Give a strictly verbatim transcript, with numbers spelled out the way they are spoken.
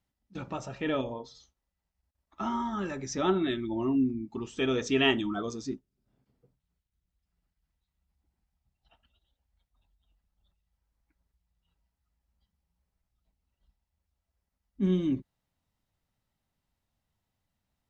De los pasajeros. Ah, la que se van en, como en un crucero de cien años, una cosa así. Mm,